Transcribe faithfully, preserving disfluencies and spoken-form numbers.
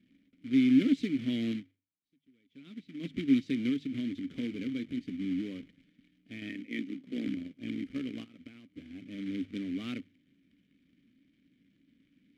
the nursing home situation, obviously most people when you say nursing homes and COVID, everybody thinks of New York and Andrew Cuomo, and we've heard a lot about that, and there's been a lot of